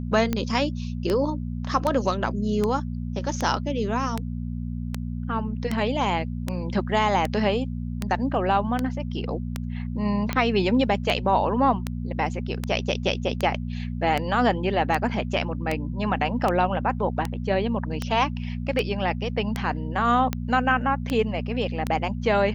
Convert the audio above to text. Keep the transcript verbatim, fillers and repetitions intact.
bên thì thấy kiểu không có được vận động nhiều á, thì có sợ cái điều đó không? Không, tôi thấy là ừ, thực ra là tôi thấy đánh cầu lông á nó sẽ kiểu ừ, thay vì giống như bà chạy bộ đúng không, là bà sẽ kiểu chạy chạy chạy chạy chạy và nó gần như là bà có thể chạy một mình, nhưng mà đánh cầu lông là bắt buộc bà phải chơi với một người khác. Cái tự nhiên là cái tinh thần nó nó nó nó thiên về cái việc là bà đang chơi